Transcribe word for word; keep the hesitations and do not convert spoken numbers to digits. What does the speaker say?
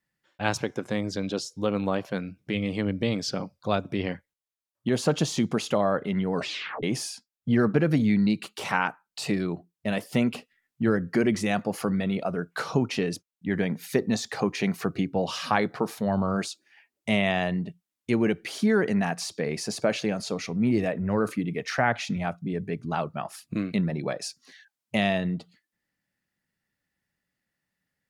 aspect of things and just living life and being a human being. So glad to be here. You're such a superstar in your space. You're a bit of a unique cat too. And I think you're a good example for many other coaches. You're doing fitness coaching for people, high performers. And it would appear in that space, especially on social media, that in order for you to get traction, you have to be a big loudmouth mm. in many ways. And